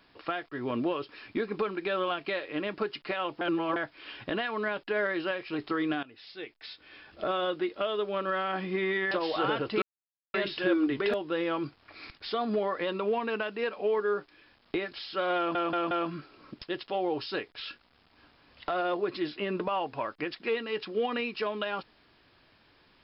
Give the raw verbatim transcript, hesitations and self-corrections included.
factory one was. You can put them together like that, and then put your caliper in there. And that one right there is actually three ninety-six. Uh, the other one right here, so I tend to build them somewhere. And the one that I did order, it's uh, uh, it's four oh six, uh, which is in the ballpark. It's and it's one each on down.